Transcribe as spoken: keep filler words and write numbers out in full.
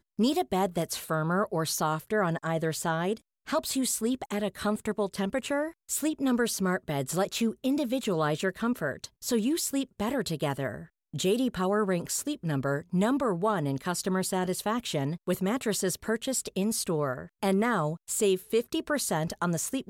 Need a bed that's firmer or softer on either side? Helps you sleep at a comfortable temperature? Sleep Number Smart Beds let you individualize your comfort, so you sleep better together. J D Power ranks Sleep Number number one in customer satisfaction with mattresses purchased in-store. And now, save fifty percent on the Sleep